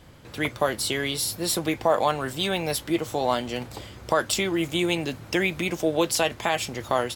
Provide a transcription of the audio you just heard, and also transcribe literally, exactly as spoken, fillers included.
three-part series. This will be part one, reviewing this beautiful engine. Part two, reviewing the three beautiful Woodside passenger cars.